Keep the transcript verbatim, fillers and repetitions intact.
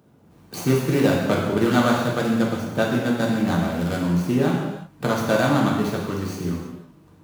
Si és cridat per cobrir una baixa per incapacitat indeterminada i renuncia, restarà en la mateixa posició.